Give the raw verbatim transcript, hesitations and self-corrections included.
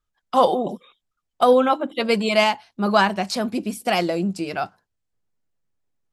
O, u- o uno potrebbe dire, ma guarda, c'è un pipistrello in giro.